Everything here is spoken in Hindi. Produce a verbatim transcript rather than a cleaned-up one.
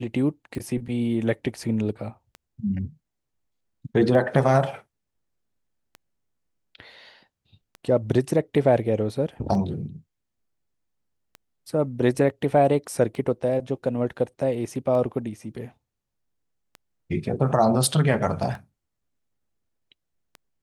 एम्पलीट्यूड किसी भी इलेक्ट्रिक सिग्नल का। Bridge rectifier. क्या ब्रिज रेक्टिफायर कह रहे हो सर? हाँ जी। सर ब्रिज रेक्टिफायर एक सर्किट होता है जो कन्वर्ट करता है एसी पावर को डीसी पे। ठीक है, तो ट्रांजिस्टर क्या करता है?